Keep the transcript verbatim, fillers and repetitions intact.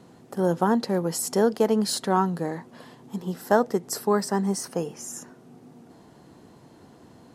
The Levanter was still getting stronger, and he felt its force on his face.